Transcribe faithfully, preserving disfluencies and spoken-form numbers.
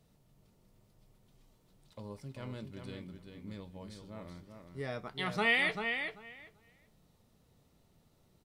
Although I think I'm meant to be doing the male voices, aren't I? Yeah, but... You know what I'm saying?